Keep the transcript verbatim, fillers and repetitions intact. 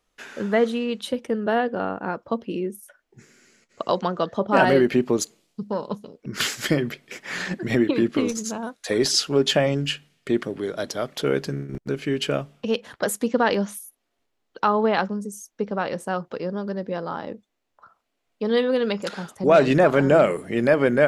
Veggie chicken burger at Poppy's. Oh my God, Yeah, maybe Popeyes. people's maybe maybe Keep doing people's that. tastes will change. People will adapt to it in the future. Okay, but speak about your. Oh wait, I was going to speak about yourself, but you're not going to be alive. You're not even going to make it past ten Well, years, you never are you? know. You never know.